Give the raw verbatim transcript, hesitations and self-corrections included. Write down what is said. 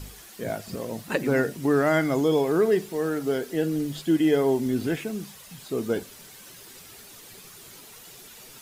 Yeah, so we're on a little early for the in-studio musicians, so that